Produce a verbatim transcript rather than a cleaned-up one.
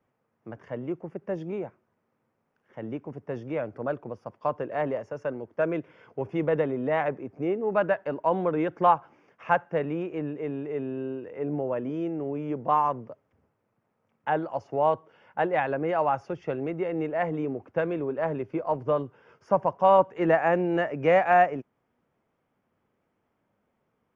ما تخليكوا في التشجيع، خليكوا في التشجيع. انتوا مالكوا بالصفقات؟ الاهلي اساسا مكتمل وفي بدل اللاعب اتنين، وبدا الامر يطلع حتى للموالين وبعض الاصوات الاعلاميه او على السوشيال ميديا ان الاهلي مكتمل والاهلي فيه افضل صفقات، الى ان جاء